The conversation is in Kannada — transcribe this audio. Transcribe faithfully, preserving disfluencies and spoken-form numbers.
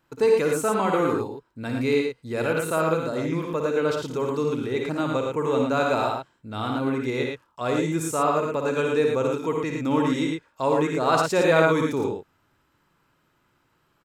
ಜೊತೆ ಕೆಲ್ಸ ಮಾಡೋಳು ನಂಗೆ ಎರಡ್ ಸಾವಿರದ್ ಐನೂರ್ ಪದಗಳಷ್ಟು ದೊಡ್ದೊಂದು ಲೇಖನ ಬರ್ಕೊಡು ಅಂದಾಗ ನಾನ್ ಅವಳಿಗೆ ಐದ್ ಸಾವಿರ ಪದಗಳ್ದೇ ಬರ್ದ್ ಕೊಟ್ಟಿದ್ ನೋಡಿ ಅವ್ಳಿಗ್ ಆಶ್ಚರ್ಯ ಆಗೋಯ್ತು.